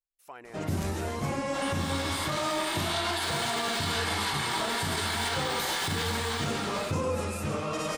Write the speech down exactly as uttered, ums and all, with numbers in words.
financial.